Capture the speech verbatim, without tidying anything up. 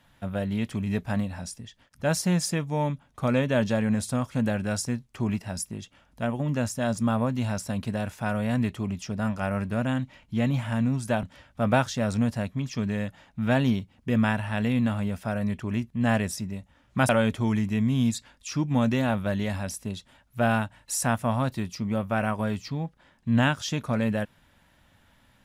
اولیه تولید پنیر هستش. دسته سوم کالای در جریان ساخت یا در دسته تولید هستش. در واقع اون دسته از موادی هستن که در فرایند تولید شدن قرار دارن، یعنی هنوز در و بخشی از اونها تکمیل شده ولی به مرحله نهایی فرایند تولید نرسیده. مثلا برای تولید میز چوب ماده اولیه هستش و صفحات چوب یا ورقای چوب نقش کالای در